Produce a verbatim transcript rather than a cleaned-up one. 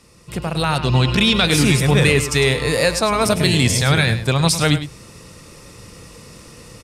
Che parlato noi prima che lui sì, rispondesse. È, è stata una cosa bellissima, veramente. La nostra vita.